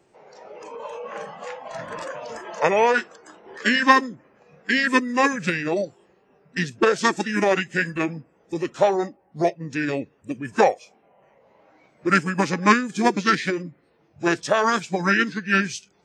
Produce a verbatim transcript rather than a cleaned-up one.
And I, even, even no deal is better for the United Kingdom than the current rotten deal that we've got. But if we were to move to a position where tariffs were reintroduced